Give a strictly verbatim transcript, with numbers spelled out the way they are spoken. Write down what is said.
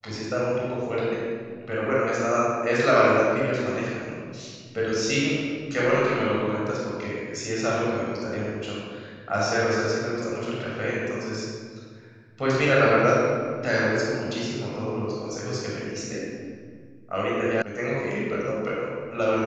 Pues sí estaba un poco fuerte, pero bueno, esa es la verdad que ellos manejan, ¿no? Pero sí, qué bueno que me lo comentas porque sí es algo que me gustaría mucho hacer, o sea, sí me gusta mucho el café, entonces, pues mira, la verdad, te agradezco muchísimo todos los consejos que me diste. Ahorita ya me tengo que ir, perdón, pero la verdad